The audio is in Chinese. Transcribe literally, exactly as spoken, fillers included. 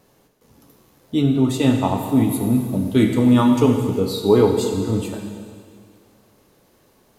印度宪法赋予总统对中央政府的所有行政权。